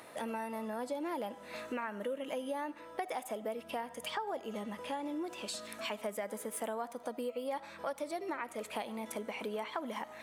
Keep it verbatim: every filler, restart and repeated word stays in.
أمانا وجمالا. مع مرور الأيام بدأت البركة تتحول إلى مكان مدهش، حيث زادت الثروات الطبيعية وتجمعت الكائنات البحرية حولها.